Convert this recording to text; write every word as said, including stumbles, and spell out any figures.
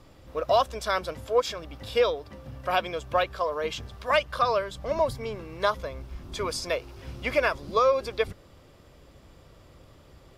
would oftentimes, unfortunately, be killed for having those bright colorations. Bright colors almost mean nothing to a snake. You can have loads of different